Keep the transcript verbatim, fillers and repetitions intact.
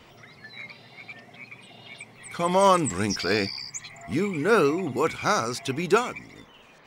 Come on, Brinkley. You know what has to be done.